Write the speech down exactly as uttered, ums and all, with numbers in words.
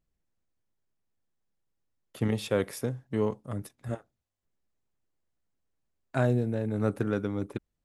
Kimin şarkısı? Yo, Antep. Ha. Aynen aynen, hatırladım hatırladım.